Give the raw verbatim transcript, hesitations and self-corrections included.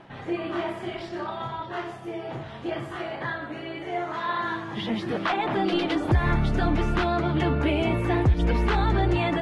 Ты, если что, прости, если обидела, жаль, что это не весна, чтобы снова влюбиться, чтоб снова не